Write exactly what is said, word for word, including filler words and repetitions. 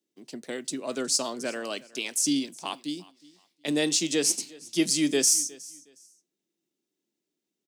compared to other songs that are like dancey and poppy. And then she just gives you this